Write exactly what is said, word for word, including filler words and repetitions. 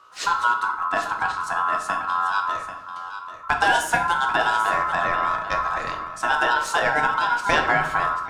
But that's something better.